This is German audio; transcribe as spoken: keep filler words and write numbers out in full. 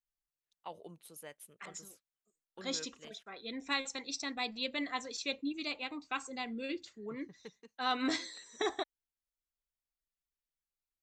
auch umzusetzen und Also es richtig unmöglich. furchtbar. Jedenfalls, wenn ich dann bei dir bin, also ich werde nie wieder irgendwas in deinen Müll tun. Ähm,